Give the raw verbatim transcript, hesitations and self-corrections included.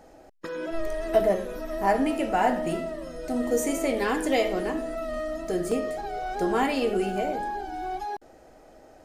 अगर हारने के बाद भी तुम खुशी से नाच रहे हो ना, तो जीत तुम्हारी ही हुई है।